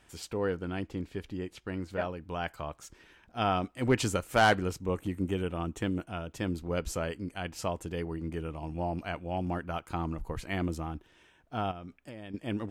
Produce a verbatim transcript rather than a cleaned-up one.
the story of the nineteen fifty-eight Springs Valley yep. Blackhawks, um, which is a fabulous book. You can get it on Tim uh, Tim's website. And I saw today where you can get it on Wal- at walmart dot com and, of course, Amazon. Um, and, and